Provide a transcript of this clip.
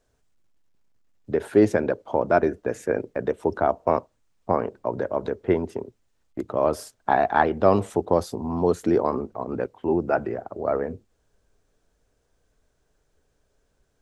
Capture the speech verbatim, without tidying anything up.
the face and the paw, that is the, the focal point of the, of the painting, because I, I don't focus mostly on, on the clothes that they are wearing.